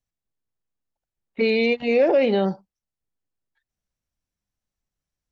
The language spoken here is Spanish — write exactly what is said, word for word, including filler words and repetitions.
Sí, uy, no.